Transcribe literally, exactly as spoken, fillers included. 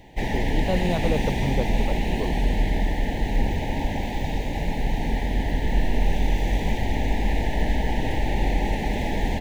এটা নিয়ে আসলে একটা ভূমিকা দিতে পারি।